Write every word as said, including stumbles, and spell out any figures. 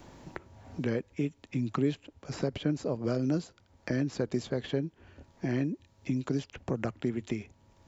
that it increased perceptions of wellness and satisfaction and increased productivity.